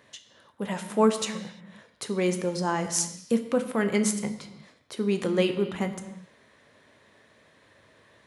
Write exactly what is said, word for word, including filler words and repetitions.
would have forced her to raise those eyes, if but for an instant, to read the late repentant